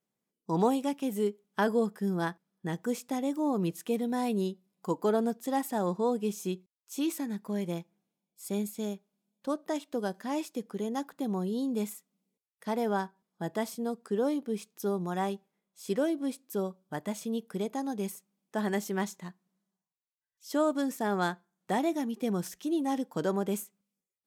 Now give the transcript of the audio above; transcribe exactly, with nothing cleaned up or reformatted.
思いがけずアゴーくんはなくしたレゴを見つける前に心の辛さを放下し、小さな声で、先生、取った人が返してくれなくてもいいんです。彼は私の黒い物質をもらい、白い物質を私にくれたのです、と話しました。昌文さんは誰が見ても好きになる子供です。